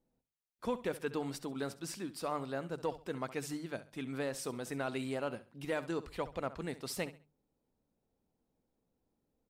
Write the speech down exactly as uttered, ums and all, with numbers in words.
Kort efter domstolens beslut så anlände dottern Makazive till Mveso med sina allierade, grävde upp kropparna på nytt och sänkte